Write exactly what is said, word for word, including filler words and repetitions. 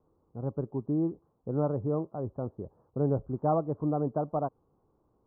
repercutir en una región a distancia. Bueno, y nos explicaba que es fundamental para